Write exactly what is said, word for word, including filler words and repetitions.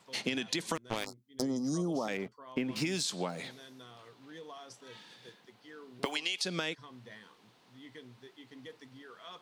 in a different way, in a new way, in His way. But we need to make